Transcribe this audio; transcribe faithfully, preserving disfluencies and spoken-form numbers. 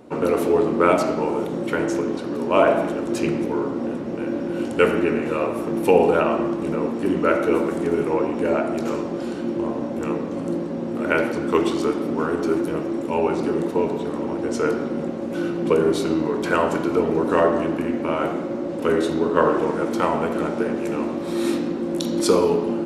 Metaphors in basketball that translate to real life, you know, teamwork and, and never giving up and fall down, you know, getting back up and giving it all you got, you know. Um, you know, I had some coaches that were into, you know, always giving quotes, you know, like I said, players who are talented that don't work hard get beat by players who work hard and don't have talent, that kind of thing, you know. So